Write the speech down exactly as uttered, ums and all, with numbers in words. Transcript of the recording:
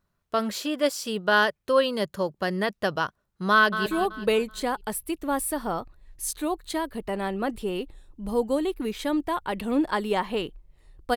ꯄꯪꯁꯤꯗ ꯁꯤꯕ ꯇꯣꯏꯅ थोकꯄ नꯠꯇꯕ मागी स्ट्रोक बेल्टच्या अस्तित्वासह स्ट्रोकच्या घटनांमध्ये भौगोलिक विषमता आढळून आली आहे.